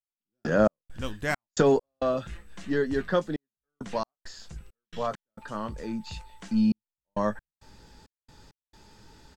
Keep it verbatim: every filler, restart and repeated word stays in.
Yeah. No doubt. So uh, your your company, Herbox, herbox dot com, H E R